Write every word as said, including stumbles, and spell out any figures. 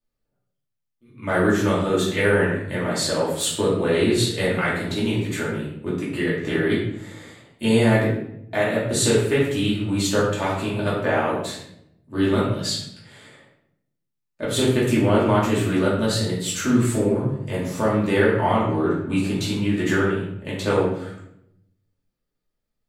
My original host, Aaron, and myself split ways, and I continued the journey with the Garrett theory. And at episode fifty, we start talking about Relentless. Episode fifty-one launches Relentless in its true form, and from there onward, we continue the journey until